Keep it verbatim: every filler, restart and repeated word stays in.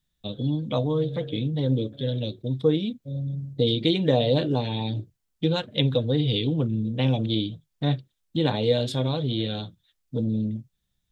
Ờ, cũng đâu có phát triển thêm được cho nên là cũng phí. Thì cái vấn đề á là trước hết em cần phải hiểu mình đang làm gì ha, với lại ờ, sau đó thì ờ, mình